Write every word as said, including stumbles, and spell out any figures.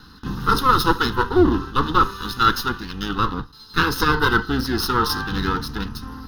That's what I was hoping for. Ooh, leveled up. I was not expecting a new level. Kind of sad that our Plesiosaurus is going to go extinct.